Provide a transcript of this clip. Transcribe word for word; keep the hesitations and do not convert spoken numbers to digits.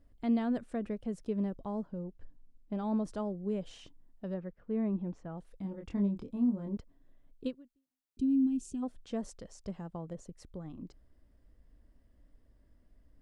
And now that Frederick has given up all hope, and almost all wish, of ever clearing himself and returning to England, it would be doing myself justice to have all this explained.